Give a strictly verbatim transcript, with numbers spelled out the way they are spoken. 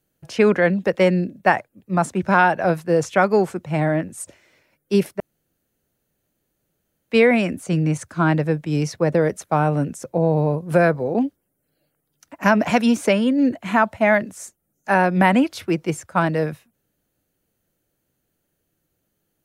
children, but then that must be part of the struggle for parents if they're experiencing this kind of abuse, whether it's violence or verbal. Um, have you seen how parents uh, manage with this kind of